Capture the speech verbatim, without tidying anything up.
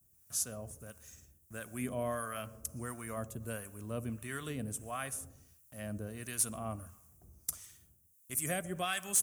myself that that we are uh, where we are today. We love him dearly and his wife, and uh, it is an honor. If you have your Bibles,